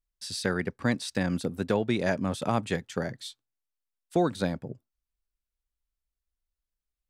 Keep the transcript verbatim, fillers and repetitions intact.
necessary to print stems of the Dolby Atmos object tracks. For example,